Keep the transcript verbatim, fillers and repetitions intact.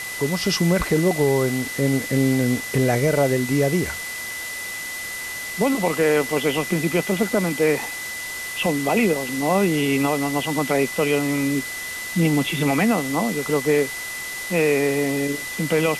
¿Cómo se sumerge luego en, en, en, en la guerra del día a día? Bueno, porque pues esos principios perfectamente son válidos, ¿no? Y no, no, no son contradictorios ni, ni muchísimo menos, ¿no? Yo creo que eh, siempre los